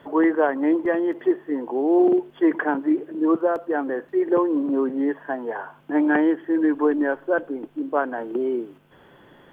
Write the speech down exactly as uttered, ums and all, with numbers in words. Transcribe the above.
ဝေးကငြိမ်းချမ်းရေးဖြစ်စဉ်ကိုခြေခံပြီးအမျိုးသားပြန်လည်စည်းလုံးညီညွတ်ရေးဆိုင်ရာနိုင်ငံရေးဆွေးနွေးပွဲများစတင်ကျင်းပနိုင်ရေး